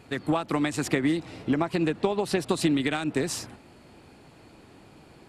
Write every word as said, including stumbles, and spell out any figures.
De cuatro meses que vi, la imagen de todos estos inmigrantes